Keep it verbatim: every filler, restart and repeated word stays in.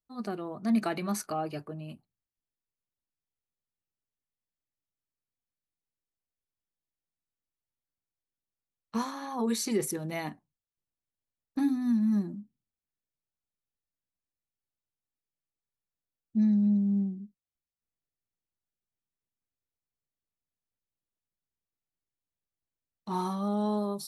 どうだろう。何かありますか逆に？ああ、美味しいですよね。うんうんうん。うんうんうん。ああ、